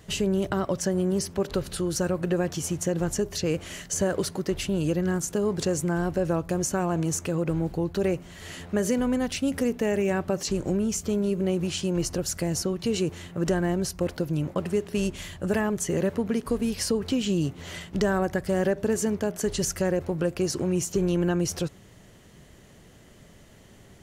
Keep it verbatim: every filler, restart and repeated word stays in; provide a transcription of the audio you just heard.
A ocenění sportovců za rok dva tisíce dvacet tři se uskuteční jedenáctého března ve Velkém sále Městského domu kultury. Mezi nominační kritéria patří umístění v nejvyšší mistrovské soutěži v daném sportovním odvětví v rámci republikových soutěží. Dále také reprezentace České republiky s umístěním na mistrovství